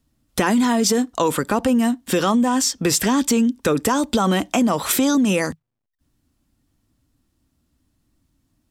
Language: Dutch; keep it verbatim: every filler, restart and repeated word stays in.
Tuinhuizen, overkappingen, veranda's, bestrating, totaalplannen en nog veel meer.